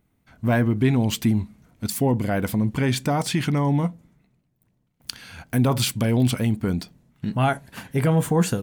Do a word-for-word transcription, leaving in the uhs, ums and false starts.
Wij hebben binnen ons team het voorbereiden van een presentatie genomen. En dat is bij ons één punt. Maar ik kan me voorstellen